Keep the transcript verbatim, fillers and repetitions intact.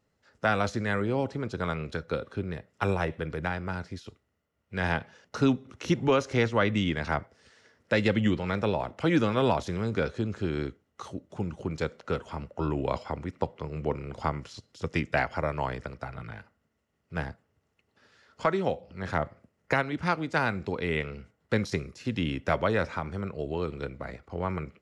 แต่ละ scenario ที่มันจะกำลังจะเกิดขึ้นเนี่ยอะไรเป็นไปได้มากที่สุดนะฮะคือคิด worst case ไว้ดีนะครับแต่อย่าไปอยู่ตรงนั้นตลอดเพราะอยู่ตรงนั้นตลอดสิ่งที่มันเกิดขึ้นคือคุณคุณจะเกิดความกลัวความวิตกกังวลความสติแตกพารานอยต่างๆนานานะข้อที่หกนะครับการวิพากษ์วิจารณ์ตัวเองเป็นสิ่งที่ดีแต่ว่าอย่าทำให้มันโอเวอร์เกินไปเพราะว่ามัน